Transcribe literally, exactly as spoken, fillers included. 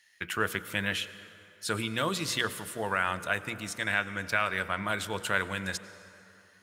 a terrific finish. So he knows he's here for four rounds. I think he's going to have the mentality of, I might as well try to win this.